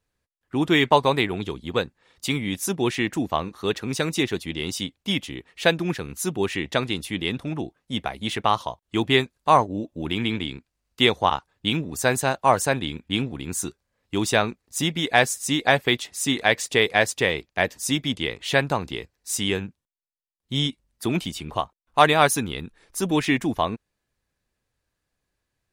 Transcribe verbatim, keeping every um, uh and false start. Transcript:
如对报告内容有疑问，请与淄博市住房和城乡建设局联系，地址：山东省淄博市张店区联通路一百一十八号，邮编二五五零零零，电话零五三三二三零零五零四，邮箱 z b s c f h c x j s j at z b 点山当点 c n。一、总体情况。二零二四年淄博市住房